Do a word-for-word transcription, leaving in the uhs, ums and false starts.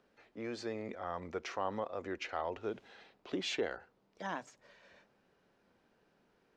using um, the trauma of your childhood. Please share. Yes.